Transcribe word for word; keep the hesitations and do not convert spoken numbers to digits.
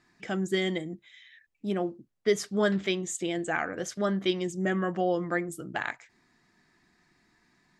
comes in and, you know, this one thing stands out or this one thing is memorable and brings them back.